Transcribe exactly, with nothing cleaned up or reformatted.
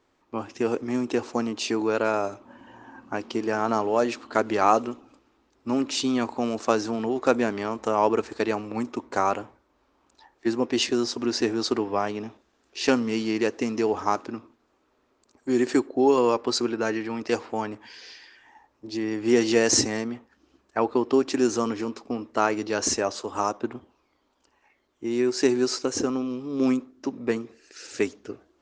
Bom, meu interfone antigo era aquele analógico cabeado. Não tinha como fazer um novo cabeamento, a obra ficaria muito cara. Fiz uma pesquisa sobre o serviço do Wagner, chamei ele, atendeu rápido, verificou a possibilidade de um interfone de via G S M, é o que eu estou utilizando junto com o tag de acesso rápido, e o serviço está sendo muito bem feito.